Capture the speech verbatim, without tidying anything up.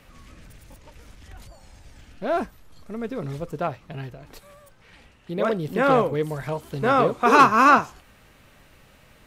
Ah, what am I doing? I'm about to die, and I died. You know what? When you think no. you have way more health than no. you do? Ha ha ha!